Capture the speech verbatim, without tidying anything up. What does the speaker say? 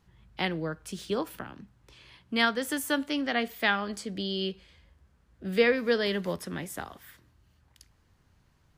and work to heal from. Now, this is something that I found to be very relatable to myself.